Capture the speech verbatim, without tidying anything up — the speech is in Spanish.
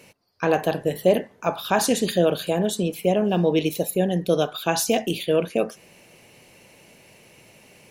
Al atardecer, abjasios y georgianos iniciaron la movilización en toda Abjasia y Georgia occidental.